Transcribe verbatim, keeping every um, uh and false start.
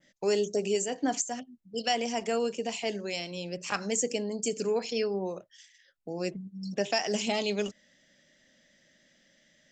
والتجهيزات نفسها بيبقى ليها جو كده حلو، يعني بتحمسك ان انت تروحي و... ومتفائلة يعني.